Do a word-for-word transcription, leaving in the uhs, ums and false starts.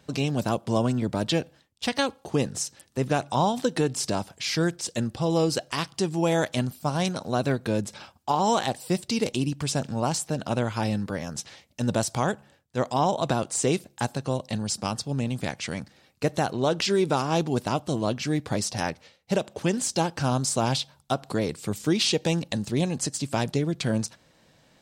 game without blowing your budget? Check out Quince. They've got all the good stuff, shirts and polos, activewear, and fine leather goods, all at fifty to eighty percent less than other high-end brands. And the best part? They're all about safe, ethical, and responsible manufacturing. Get that luxury vibe without the luxury price tag. Hit up quince.com slash upgrade for free shipping and three sixty-five day returns.